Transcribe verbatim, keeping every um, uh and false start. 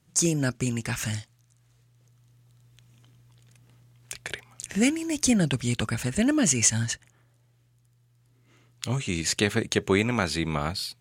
εκεί να πίνει καφέ. Τι κρίμα. Δεν είναι εκεί να το πιει το καφέ, δεν είναι μαζί σας. Όχι, και που είναι μαζί μας,